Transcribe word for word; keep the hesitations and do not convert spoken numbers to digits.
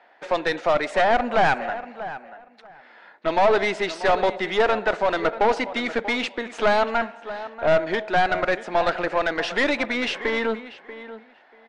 von den Pharisäern lernen. Normalerweise ist es ja motivierender, von einem positiven Beispiel zu lernen. Ähm, heute lernen wir jetzt mal ein bisschen von einem schwierigen Beispiel.